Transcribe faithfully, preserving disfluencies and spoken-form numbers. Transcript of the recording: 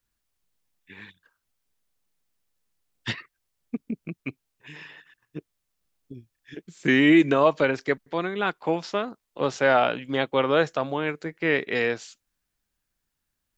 Sí, no, pero es que ponen la cosa, o sea, me acuerdo de esta muerte que es